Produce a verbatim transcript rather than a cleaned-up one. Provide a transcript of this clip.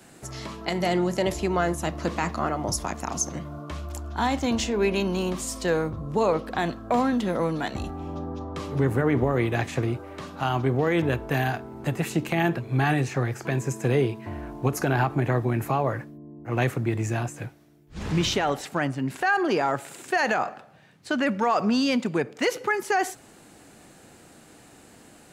And then within a few months, I put back on almost five thousand. I think she really needs to work and earn her own money. We're very worried, actually. Uh, we're worried that, that, that if she can't manage her expenses today, what's going to happen with her going forward? Her life would be a disaster. Michelle's friends and family are fed up, so they brought me in to whip this princess